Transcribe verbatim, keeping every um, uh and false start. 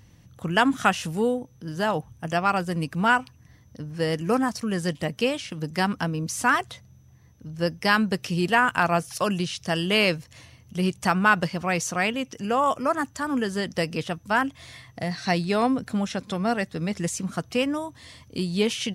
כולם חשבו, זהו, הדבר הזה נגמר, ולא נתנו לזה דגש, וגם הממסד, וגם בקהילה הרצון להשתלב, להתאמה בחברה הישראלית, לא, לא נתנו לזה דגש, אבל uh, היום, כמו שאת אומרת, באמת לשמחתנו, יש